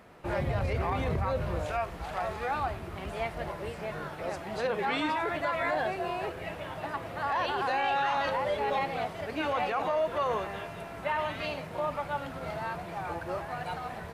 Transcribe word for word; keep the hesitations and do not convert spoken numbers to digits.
Look at the breeze. Look at what jumbo boat. That one's in the